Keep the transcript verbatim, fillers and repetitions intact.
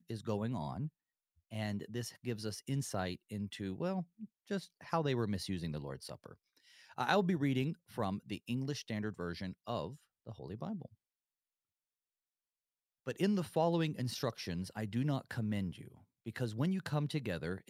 is going on. And this gives us insight into, well, just how they were misusing the Lord's Supper. Uh, I will be reading from the English Standard Version of the Holy Bible. But in the following instructions, I do not commend you, because when you come together,